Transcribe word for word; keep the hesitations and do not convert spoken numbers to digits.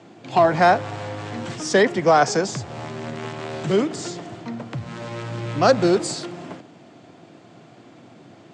hard hat, safety glasses, boots, mud boots,